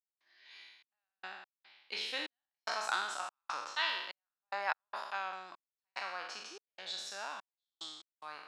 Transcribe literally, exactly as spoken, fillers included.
Ich finde, was anderes auch gut. Nein, weil ja auch ähm, der Waititi, Regisseur, neu